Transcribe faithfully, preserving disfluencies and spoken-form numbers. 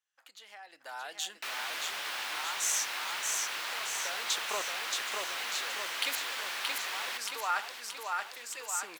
De realidade, de realidade, mas, mas, importante, importante, importante, que, que vibes do Acre, do Acre, assim,